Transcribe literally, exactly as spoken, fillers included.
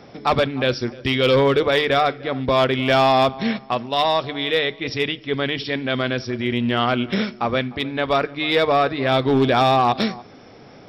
അവന്റെ സൃഷ്ടികളോട് വൈരാഗ്യം പാടില്ല. അല്ലാഹുവിലേക്ക് ശരിക്ക് മനുഷ്യന്റെ മനസ്സ് തിരിഞ്ഞാൽ അവൻ പിന്നെ വർഗീയവാദിയാകൂല.